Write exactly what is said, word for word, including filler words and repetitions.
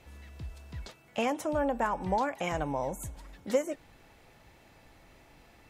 And to learn about more animals, visit